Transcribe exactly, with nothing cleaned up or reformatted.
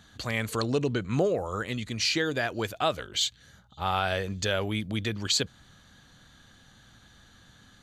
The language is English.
plan for a little bit more, and you can share that with others. Uh, and uh, we, we did reciprocate.